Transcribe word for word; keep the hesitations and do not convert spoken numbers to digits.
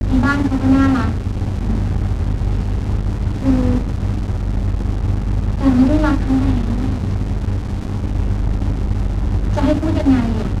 ในบ้านเขาก็น่ารักคือแต่ไม่ได้รักทั้งแม่จะให้พูดยังไงอ่ะ